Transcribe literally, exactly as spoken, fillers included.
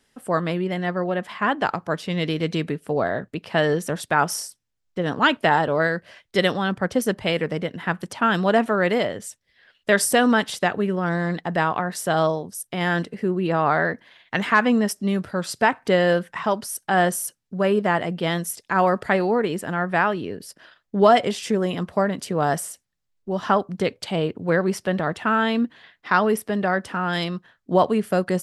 before, maybe they never would have had the opportunity to do before because their spouse didn't like that or didn't want to participate or they didn't have the time, whatever it is. There's so much that we learn about ourselves and who we are, and having this new perspective helps us weigh that against our priorities and our values. What is truly important to us will help dictate where we spend our time, how we spend our time, what we focus